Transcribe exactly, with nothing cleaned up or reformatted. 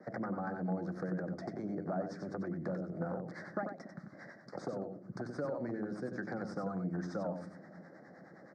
back in my mind, I'm always afraid that I'm taking advice from somebody who doesn't know. Right. So to sell, I mean, in a sense, you're kind of selling yourself